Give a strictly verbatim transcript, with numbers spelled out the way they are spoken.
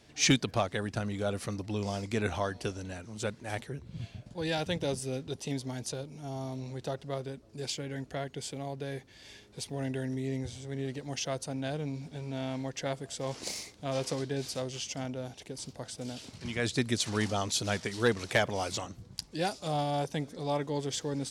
shoot the puck every time you got it from the blue line and get it hard to the net. Was that accurate? Well, yeah, I think that was the, the team's mindset. Um, we talked about it yesterday during practice and all day this morning during meetings. We need to get more shots on net and, and uh, more traffic, so uh, that's what we did. So I was just trying to, to get some pucks to the net. And you guys did get some rebounds tonight that you were able to capitalize on. Yeah, uh, I think a lot of goals are scored in this